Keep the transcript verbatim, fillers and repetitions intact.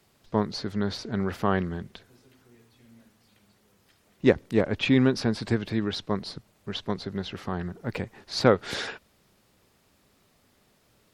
responsiveness and refinement. Yeah, yeah, attunement, sensitivity, responsi- responsiveness, refinement. Okay, so